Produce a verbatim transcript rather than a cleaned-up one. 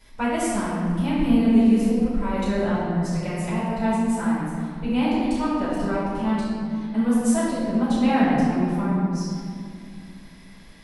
By this time, the campaign of the youthful proprietor of Elmhurst against advertising signs began to be talked of throughout the county, and was the subject of much merriment among the farmers.